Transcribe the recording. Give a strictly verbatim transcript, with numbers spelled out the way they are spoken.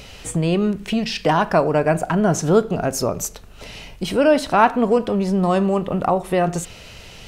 nehmen, viel stärker oder ganz anders wirken als sonst. Ich würde euch raten, rund um diesen Neumond und auch während des